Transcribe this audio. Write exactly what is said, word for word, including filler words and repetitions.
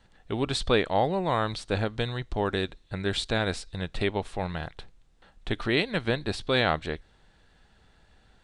It will display all alarms that have been reported and their status in a table format. To create an event display object,